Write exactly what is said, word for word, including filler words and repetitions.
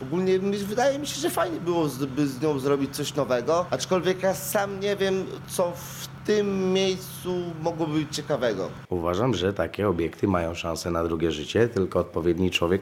Ogólnie wydaje mi się, że fajnie było z, by z nią zrobić coś nowego, aczkolwiek ja sam nie wiem, co w tym miejscu mogło być ciekawego. Uważam, że takie obiekty mają szansę na drugie życie, tylko odpowiedni człowiek